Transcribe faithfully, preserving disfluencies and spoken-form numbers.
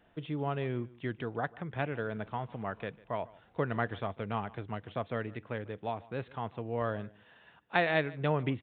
would you want to, your direct competitor in the console market, well, according to Microsoft, they're not, because Microsoft's already declared they've lost this console war, and I, I no one beats